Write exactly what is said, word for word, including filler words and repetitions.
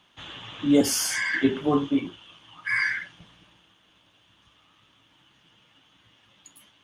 Yes, it would be.